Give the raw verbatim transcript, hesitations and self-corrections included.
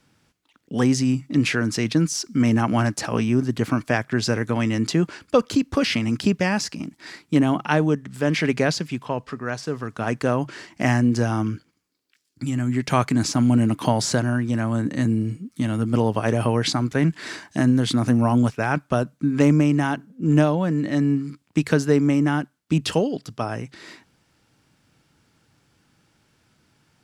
Lazy insurance agents may not want to tell you the different factors that are going into, but keep pushing and keep asking. You know, I would venture to guess if you call Progressive or Geico and, um, you know, you're talking to someone in a call center, you know, in, in, you know, the middle of Idaho or something, and there's nothing wrong with that, but they may not know and, and because they may not be told by